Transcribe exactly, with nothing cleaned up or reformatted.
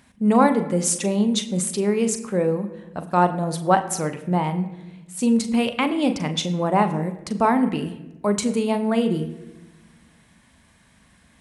Nor did this strange, mysterious crew, of God knows what sort of men, seem to pay any attention whatever to Barnaby or to the young lady.